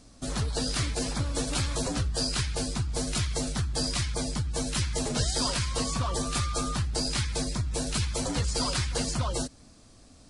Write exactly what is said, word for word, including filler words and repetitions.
Let's go, let's go. Let's go, let's go.